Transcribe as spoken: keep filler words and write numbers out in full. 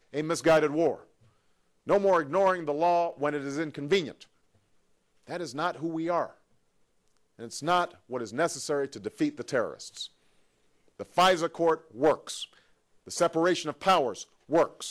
a misguided war. No more ignoring the law when it is inconvenient. That is not who we are. And it's not what is necessary to defeat the terrorists. The FISA court works. The separation of powers works.